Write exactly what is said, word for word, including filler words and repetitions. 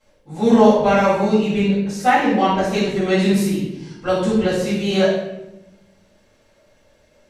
Vuro Baravu ibn Salim won a state of emergency, block two plus severe